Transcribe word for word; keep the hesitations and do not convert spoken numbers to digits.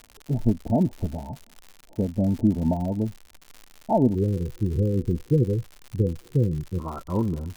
"If it comes to that," said Vancouver mildly, "I would rather see Harrington Silver than sing for our own men."